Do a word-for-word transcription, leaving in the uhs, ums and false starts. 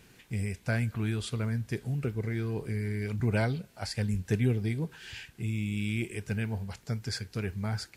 Eh, está incluido solamente un recorrido eh, rural hacia el interior, digo, y eh, tenemos bastantes sectores más